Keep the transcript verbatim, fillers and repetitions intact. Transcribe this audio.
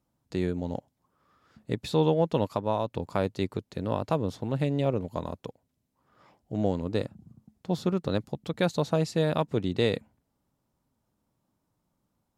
っていうもの、エピソードごとのカバーアートを変えていくっていうのは多分その辺にあるのかなと思うので、とするとね、ポッドキャスト再生アプリで